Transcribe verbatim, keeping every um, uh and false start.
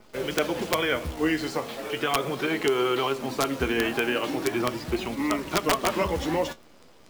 Mais t'as beaucoup parlé, hein. Oui, c'est ça. Tu t'es raconté que le responsable, il t'avait raconté des indiscrétions. Mmh. Toi, toi, quand tu manges...